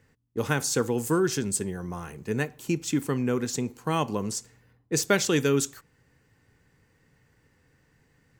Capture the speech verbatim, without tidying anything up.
You'll have several versions in your mind, and that keeps you from noticing problems, especially those